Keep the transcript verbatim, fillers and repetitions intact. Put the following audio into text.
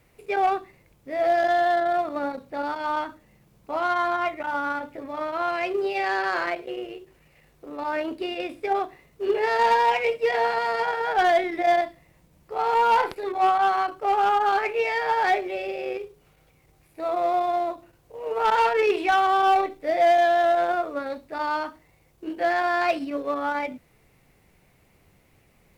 Все золота поразвоняли, ланьки все мерзли, космокорели, соловья золота бьет.